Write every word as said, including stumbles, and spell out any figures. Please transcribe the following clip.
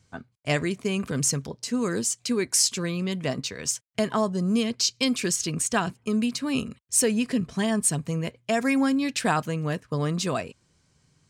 Everything from simple tours to extreme adventures and all the niche, interesting stuff in between. So you can plan something that everyone you're traveling with will enjoy.